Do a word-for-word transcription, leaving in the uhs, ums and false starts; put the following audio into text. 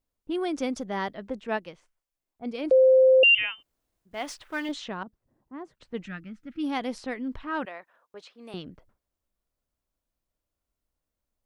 He went into that of the druggist, and in best furnished shop asked the druggist if he had a certain powder, which he named.